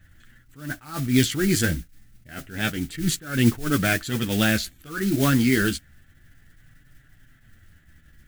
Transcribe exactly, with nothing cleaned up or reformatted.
For an obvious reason. After having two starting quarterbacks over the last thirty-one years,